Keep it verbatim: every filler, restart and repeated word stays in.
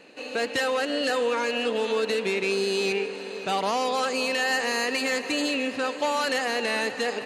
فتولوا عنه مدبرين. فراغ إلى آلهتهم فقال ألا تأكلون